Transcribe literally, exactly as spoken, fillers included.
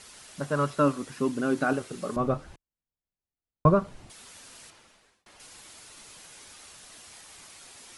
مثلا هو اشتغل فوتوشوب، ناوي يتعلم في البرمجه برمجه